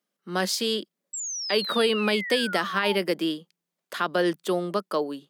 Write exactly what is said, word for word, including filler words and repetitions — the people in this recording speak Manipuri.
ꯃꯁꯤ ꯑꯩꯈꯣꯏ ꯃꯩꯇꯩꯗ ꯍꯥꯏꯔꯒꯗꯤ ꯊꯥꯕꯜ ꯆꯣꯡꯕ ꯀꯧꯢ꯫